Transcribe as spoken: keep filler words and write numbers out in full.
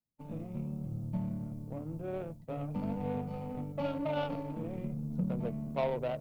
Wonder about me. Sometimes I follow that.